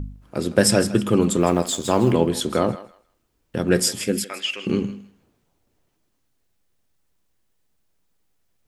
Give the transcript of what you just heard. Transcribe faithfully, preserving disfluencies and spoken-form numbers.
Also besser als Bitcoin und Solana zusammen, glaube ich sogar. Wir haben letzten vierundzwanzig Stunden